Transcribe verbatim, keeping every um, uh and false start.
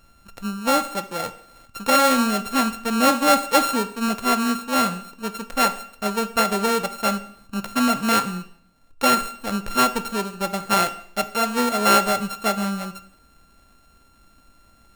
To work with this, today in the attempt, the noblest issues from the colony's ranks were suppressed as if by the weight of some incumbent mountain, gasped and palpitated with a heart at every elaborate and struggling